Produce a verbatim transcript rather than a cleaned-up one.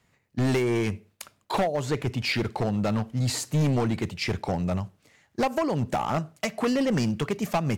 le cose che ti circondano, gli stimoli che ti circondano. La volontà è quell'elemento che ti fa mettere